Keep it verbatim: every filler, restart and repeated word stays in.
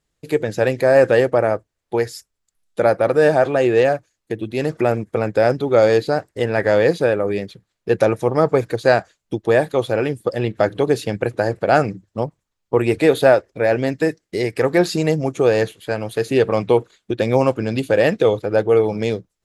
que pensar en cada detalle para, pues, tratar de dejar la idea que tú tienes plan- planteada en tu cabeza, en la cabeza de la audiencia. De tal forma, pues, que, o sea, tú puedas causar el, inf- el impacto que siempre estás esperando, ¿no? Porque es que, o sea, realmente eh, creo que el cine es mucho de eso. O sea, no sé si de pronto tú tengas una opinión diferente o estás de acuerdo conmigo.